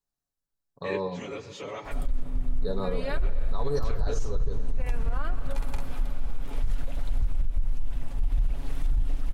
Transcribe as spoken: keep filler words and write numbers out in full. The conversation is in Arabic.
هي مش اه. مدرسة صراحة، لا. يا نهار ابيض، مريم. انا عمري ما كنت عارف كده. سيفا.